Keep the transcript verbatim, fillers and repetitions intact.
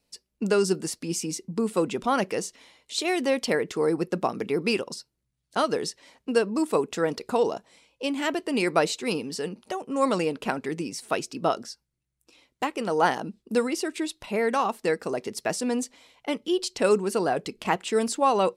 Those of the species Bufo japonicus shared their territory with the bombardier beetles. Others, the Bufo torrenticola, inhabit the nearby streams and don't normally encounter these feisty bugs. Back in the lab, the researchers paired off their collected specimens, and each toad was allowed to capture and swallow